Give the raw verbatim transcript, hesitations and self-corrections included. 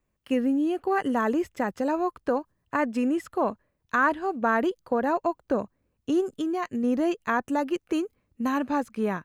ᱠᱤᱨᱤᱧᱤᱭᱟᱹ ᱠᱚᱣᱟᱜ ᱞᱟᱹᱞᱤᱥ ᱪᱟᱪᱟᱞᱟᱣ ᱚᱠᱛᱚ ᱟᱨ ᱡᱤᱱᱤᱥ ᱠᱚ ᱟᱨᱦᱚᱸ ᱵᱟᱹᱲᱤᱡ ᱠᱚᱨᱟᱣ ᱚᱠᱛᱚ ᱤᱧ ᱤᱧᱟᱹᱜ ᱱᱤᱨᱟᱹᱭ ᱟᱫ ᱞᱟᱹᱜᱤᱫ ᱛᱤᱧ ᱱᱟᱨᱵᱷᱟᱥ ᱜᱮᱭᱟ ᱾